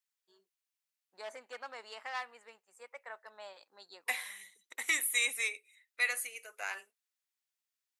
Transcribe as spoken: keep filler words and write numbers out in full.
Yo sintiéndome vieja a mis veintisiete, creo que me, me llegó. Sí, sí, pero sí, total.